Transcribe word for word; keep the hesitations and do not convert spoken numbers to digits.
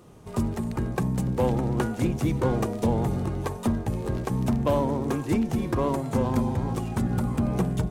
Bom, Didi, bom, bom. Bom, Didi, bom, bom.